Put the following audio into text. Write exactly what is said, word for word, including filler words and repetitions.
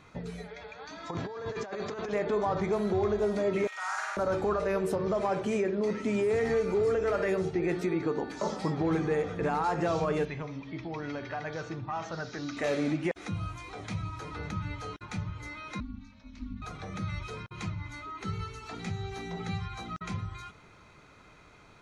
ഫുട്ബോളിന്റെ ചരിത്രത്തിൽ ഏറ്റവും അധികം ഗോളുകൾ നേടിയ റെക്കോർഡ് അദ്ദേഹം സ്വന്തമാക്കി. എണ്ണൂറ്റിയേഴ് ഗോളുകൾ അദ്ദേഹം തികച്ചിരിക്കുന്നു. ഫുട്ബോളിന്റെ രാജാവായി അദ്ദേഹം ഇപ്പോൾ കനകസിംഹാസനത്തിൽ കയറിയിരിക്കുക.